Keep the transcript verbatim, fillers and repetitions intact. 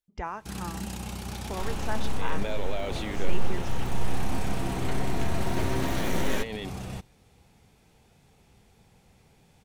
dot com forward slash path. And that allows you to save your get in and